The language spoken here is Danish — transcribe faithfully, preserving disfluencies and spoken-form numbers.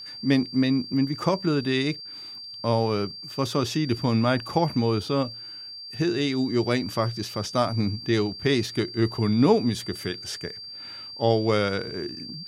Men, men, men vi koblede det ikke, og øh, for så at sige det på en meget kort måde, så hed E U jo rent faktisk fra starten det europæiske økonomiske fællesskab. Og øh,